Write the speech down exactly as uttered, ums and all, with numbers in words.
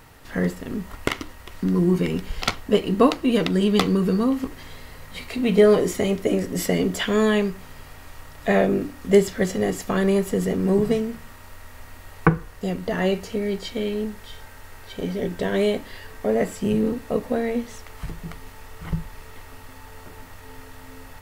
person moving. But both of you have leaving and moving. Move. You could be dealing with the same things at the same time. Um, this person has finances and moving. They have dietary change. Change their diet. Or that's you, Aquarius.